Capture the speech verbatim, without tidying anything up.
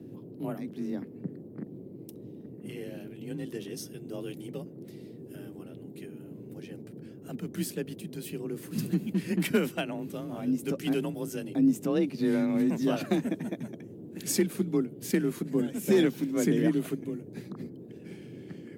Voilà. Avec plaisir. Et euh, Lionel Dagès, d'ordre libre. Euh, voilà, donc euh, moi j'ai un peu, un peu plus l'habitude de suivre le foot que Valentin ah, histo- depuis un, de nombreuses années. Un historique, j'ai envie de dire. C'est le football, c'est le football. C'est le football. C'est lui le football.